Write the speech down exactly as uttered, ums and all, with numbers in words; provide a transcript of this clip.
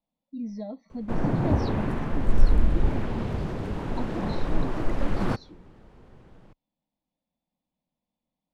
Ils offrent des situations d'expédition différentes en fonction de vos états sociaux.